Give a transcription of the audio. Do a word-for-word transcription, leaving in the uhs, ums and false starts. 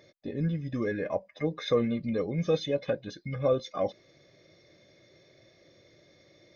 Der individuelle Abdruck soll neben der Unversehrtheit des Inhalts auch